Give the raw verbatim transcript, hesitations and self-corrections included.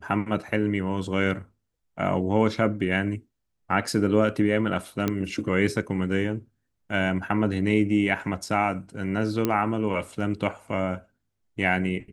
محمد حلمي وهو صغير او وهو شاب يعني، عكس دلوقتي بيعمل افلام مش كويسة كوميديا. آه، محمد هنيدي، احمد سعد، الناس دول عملوا افلام تحفة يعني.